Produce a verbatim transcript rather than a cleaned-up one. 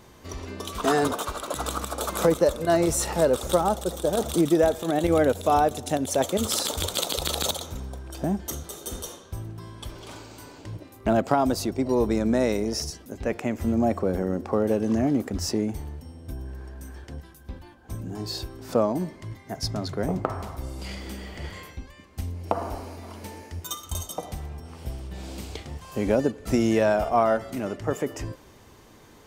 And create that nice head of froth with that. You do that from anywhere to five to ten seconds. Okay. And I promise you, people will be amazed that that came from the microwave. Here, we pour it in there, and you can see nice foam. That smells great. There you go. The, the uh, our you know the perfect